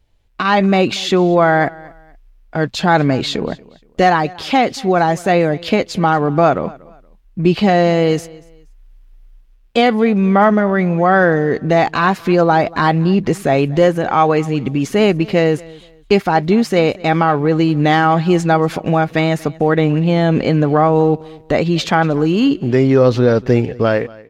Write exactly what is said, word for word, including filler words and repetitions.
I make sure, or try to make sure, that I catch what I say or catch my rebuttal, because every murmuring word that I feel like I need to say doesn't always need to be said, because if I do say it, am I really now his number one fan supporting him in the role that he's trying to lead? Then you also got to think, like,